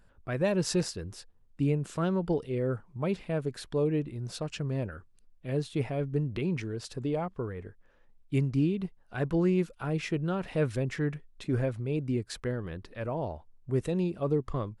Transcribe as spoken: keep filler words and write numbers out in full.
By that assistance, the inflammable air might have exploded in such a manner as to have been dangerous to the operator. Indeed, I believe I should not have ventured to have made the experiment at all with any other pump